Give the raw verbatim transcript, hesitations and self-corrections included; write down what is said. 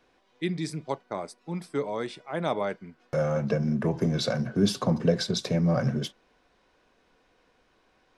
in diesen Podcast und für euch einarbeiten. Äh, denn Doping ist ein höchst komplexes Thema, ein höchst